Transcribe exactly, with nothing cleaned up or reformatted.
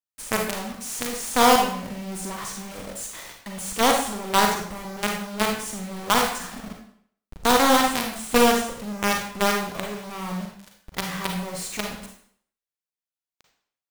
Someone so silent in these latter years, and scarcely eligible more than once in your lifetime, that I often fears that you might grow an old man, and have no strength.